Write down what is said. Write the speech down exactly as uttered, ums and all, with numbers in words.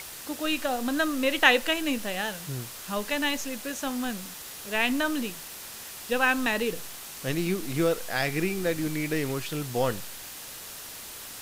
को कोई मतलब मेरे टाइप का ही नहीं था यार. How can I sleep with someone randomly जब I am married? And you you are agreeing that you need an emotional bond.